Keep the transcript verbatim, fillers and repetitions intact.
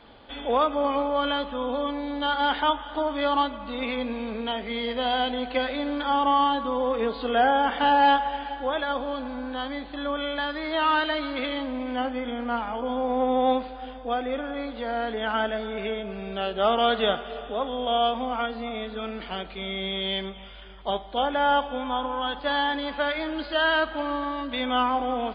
وَبُعُولَتُهُنَّ أَحَقُّ بِرَدِّهِنَّ فِي ذَلِكَ إِنْ أَرَادُوا إِصْلَاحًا وَلَهُنَّ مِثْلُ الَّذِي عَلَيْهِنَّ بِالْمَعْرُوفِ وَلِلرِّجَالِ عَلَيْهِنَّ دَرَجَةٌ وَاللَّهُ عَزِيزٌ حَكِيمٌ الطلاق مرتان فإمساك بمعروف